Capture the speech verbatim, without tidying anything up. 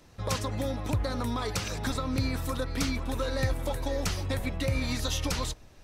But I won't put down the mic, cause I'm here for the people that let fuck all. Every day is a struggle.